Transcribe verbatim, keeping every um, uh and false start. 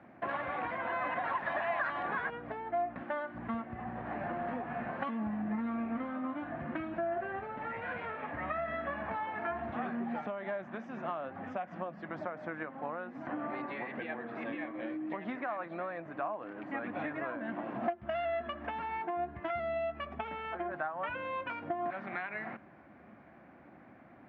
Sorry guys, this is uh, saxophone superstar Sergio Flores. I mean, dude, if you ever, if you ever, well, he's got like millions of dollars. Yeah, like, he's like. Have you heard that one? It doesn't matter.